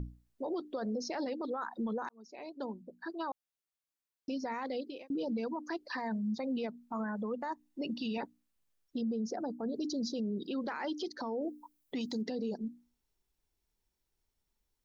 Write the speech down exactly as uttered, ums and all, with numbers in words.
mỗi một tuần tôi sẽ lấy một loại một loại và sẽ đổi khác nhau. Cái giá đấy thì em biết nếu mà khách hàng doanh nghiệp hoặc là đối tác định kỳ ấy, thì mình sẽ phải có những cái chương trình ưu đãi chiết khấu tùy từng thời điểm.